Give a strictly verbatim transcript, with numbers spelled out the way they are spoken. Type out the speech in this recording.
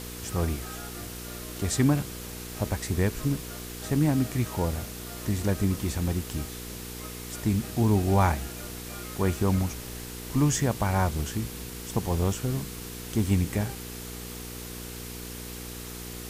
ιστορίας. Και σήμερα θα ταξιδέψουμε σε μια μικρή χώρα της Λατινικής Αμερικής, στην Ουρουγουάη, που έχει όμως πλούσια παράδοση στο ποδόσφαιρο και γενικά